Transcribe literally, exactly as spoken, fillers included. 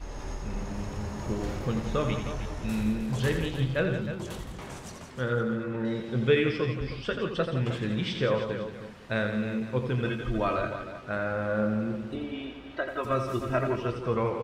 ku końcowi Jamie i Ellie, wy już od dłuższego czasu myśleliście o tym, o tym rytuale i tak do was dotarło, że skoro